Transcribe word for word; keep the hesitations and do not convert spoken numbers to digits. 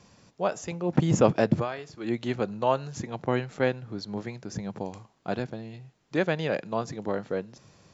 What single piece of advice would you give a non Singaporean friend who's moving to Singapore I don't have any do you have any like non Singaporean friends